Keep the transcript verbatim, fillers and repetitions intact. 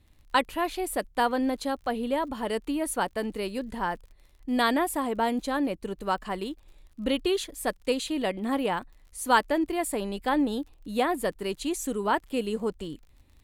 अठराशे सत्तावन्नच्या पहिल्या भारतीय स्वातंत्र्ययुद्धात नानासाहेबांच्या नेतृत्वाखाली ब्रिटीश सत्तेशी लढणाऱ्या स्वातंत्र्यसैनिकांनी या जत्रेची सुरुवात केली होती.